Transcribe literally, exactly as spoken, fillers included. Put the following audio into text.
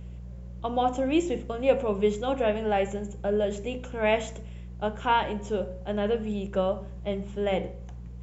a motorist with only a provisional driving licence allegedly crashed a car into another vehicle and fled